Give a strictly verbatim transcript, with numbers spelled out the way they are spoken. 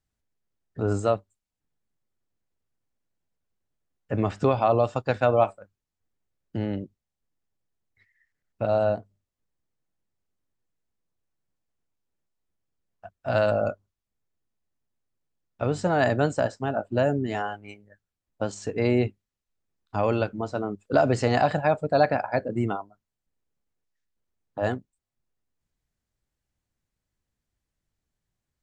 بالظبط. المفتوحة، الله فكر فيها براحتك. امم. ف آه، بص انا بنسى اسماء الافلام يعني. بس ايه، هقول لك مثلا، لا بس يعني اخر حاجه اتفرجت عليها كانت حاجات قديمه عامه. فاهم.